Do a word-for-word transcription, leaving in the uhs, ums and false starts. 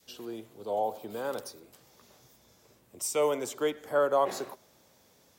with all humanity. And so in this great paradoxical